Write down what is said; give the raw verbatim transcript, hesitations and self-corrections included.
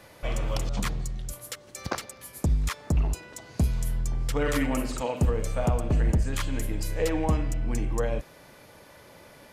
Player B one is called for a foul in transition against A one when he grabs